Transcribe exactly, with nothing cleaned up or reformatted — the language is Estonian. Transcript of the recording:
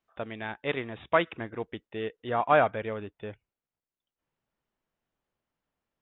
kasutamine erines paikmegrupiti ja ajaperiooditi.